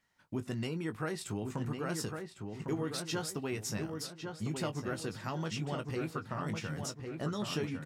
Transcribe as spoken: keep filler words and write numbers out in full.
With the Name Your Price tool from Progressive. It works just the way it sounds. You tell Progressive how much you want to pay for car insurance, and they'll show you